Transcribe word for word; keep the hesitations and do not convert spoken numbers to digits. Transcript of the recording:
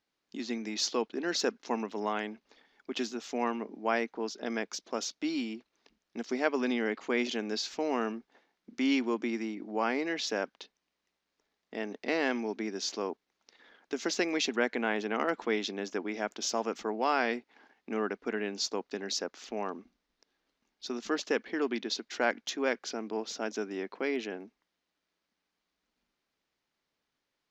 using the sloped-intercept form of a line, which is the form y equals mx plus b. And if we have a linear equation in this form, b will be the y-intercept and m will be the slope. The first thing we should recognize in our equation is that we have to solve it for y in order to put it in sloped-intercept form. So the first step here will be to subtract two x on both sides of the equation.